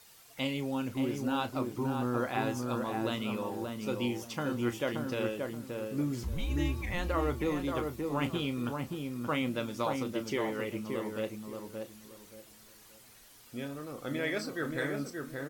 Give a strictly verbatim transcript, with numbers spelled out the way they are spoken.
anyone who anyone is not who a is boomer not a as a millennial. As a millennial. So these terms so these are starting, terms to, are starting to lose meaning, lose and our ability and our to ability frame, frame frame them is also deteriorating, deteriorating a little bit. A little bit. Yeah, I don't know. I mean, I guess if your I mean, parents, if your parents